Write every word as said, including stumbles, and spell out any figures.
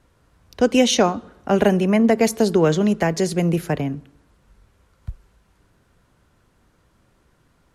Tot i això, el rendiment d'aquestes dues unitats és ben diferent.